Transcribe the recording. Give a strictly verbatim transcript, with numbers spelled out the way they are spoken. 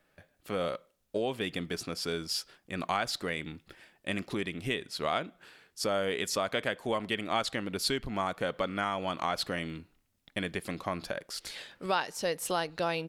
for all vegan businesses in ice cream, and including his, right? So it's like, okay, cool, I'm getting ice cream at the supermarket, but now I want ice cream in a different context. Right, so it's like going